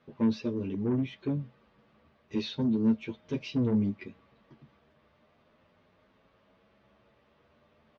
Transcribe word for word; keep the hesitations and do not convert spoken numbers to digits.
concernent les mollusques et sont de nature taxinomique.